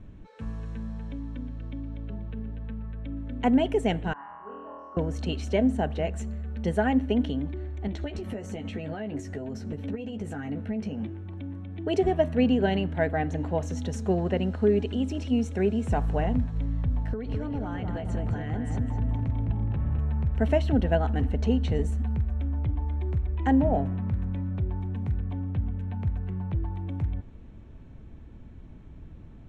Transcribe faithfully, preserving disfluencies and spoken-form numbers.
At Makers Empire, schools teach STEM subjects, design thinking, and twenty-first century learning skills with three D design and printing. We deliver three D learning programs and courses to school that include easy-to-use three D software, curriculum-aligned lesson plans, professional development for teachers, and more.